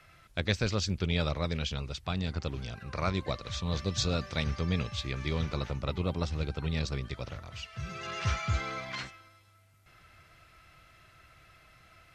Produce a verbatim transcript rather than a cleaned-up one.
Aquesta és la sintonia de Ràdio Nacional d'Espanya a Catalunya, Ràdio quatre. Són les dotze trenta minuts i em diuen que la temperatura a plaça de Catalunya és de vint-i-quatre graus.